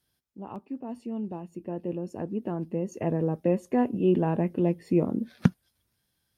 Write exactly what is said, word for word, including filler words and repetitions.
La ocupación básica de los habitantes era la pesca y la recolección.